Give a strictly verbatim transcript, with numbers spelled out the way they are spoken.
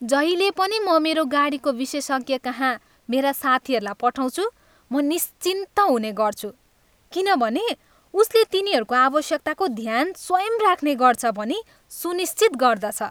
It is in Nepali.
जहिले पनि म मेरो गाडीको विशेषज्ञकहाँ मेरा साथीहरूलाई पठाउँछु, म निश्चिन्त हुने गर्छु किनभने उसले तिनीहरूको आवश्यकताको ध्यान स्वयं राख्ने गर्छ भनी सुनिश्चित गर्दछ।